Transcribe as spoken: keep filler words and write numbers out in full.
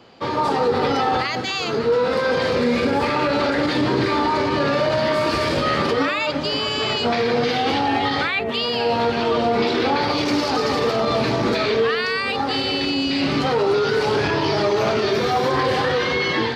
Ate! Marky! Marky!